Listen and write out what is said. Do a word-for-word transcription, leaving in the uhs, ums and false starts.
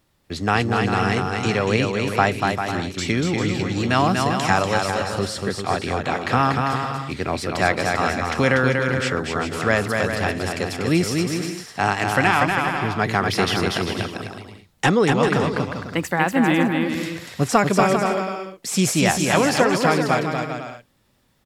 There's nine one nine, eight oh eight, five five three two, or you can email us at catalyst at postscript audio dot com. You can also tag us on Twitter. I'm sure we're on Threads by the time this gets released. Uh, and for now, here's my conversation with Emily. Emily, welcome. welcome. Thanks for having me. Let's talk about C C S. I want to start with talking about